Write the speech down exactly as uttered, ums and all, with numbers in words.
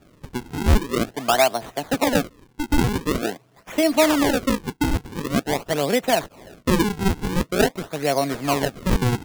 στην παράβαση. Σύμφωνα με τον Αχτελογρίτσας, πρέπει στο διαγωνισμό